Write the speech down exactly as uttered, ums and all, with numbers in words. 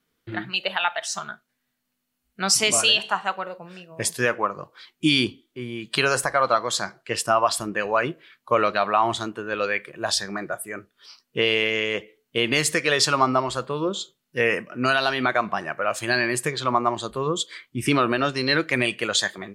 mm. transmites a la persona. No sé vale. si estás de acuerdo conmigo. Estoy de acuerdo. Y, y quiero destacar otra cosa que está bastante guay con lo que hablábamos antes de lo de la segmentación. Eh, en este que se lo mandamos a todos, eh, no era la misma campaña, pero al final en este que se lo mandamos a todos, hicimos menos dinero que en el que lo segmentamos.